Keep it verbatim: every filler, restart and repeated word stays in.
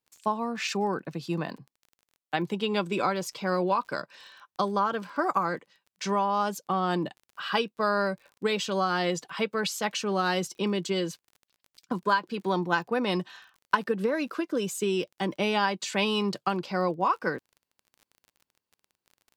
far short of a human. I'm thinking of the artist Kara Walker. A lot of her art draws on hyper-racialized, hyper-sexualized images of Black people and Black women. I could very quickly see an A I trained on Kara Walker